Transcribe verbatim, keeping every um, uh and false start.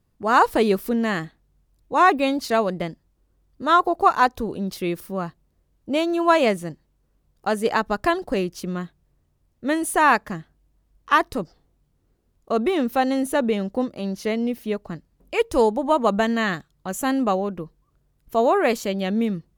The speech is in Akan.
Wɔafa yafunu a, w'adwene kyerɛ wo dɛn. Ma akokɔ atow nkyerɛfu a, n'enyiwa yɛ dzen. Ɔdze apakan kɔ ekyima. Me nsa aka. Ato p. Obi mfa ne nsa benkum nkyerɛ ne fie kwan. Itow bobɔ baba no a, ɔsan ba wo do. Fa wo werɛ hyɛ Nyame mu.